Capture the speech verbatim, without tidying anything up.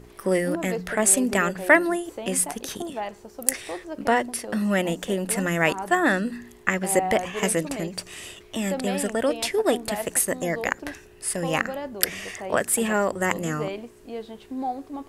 glue and pressing down firmly is the key. But when it came to my right thumb, I was a bit hesitant, and it was a little too late to fix the air gap. So yeah, let's see how that now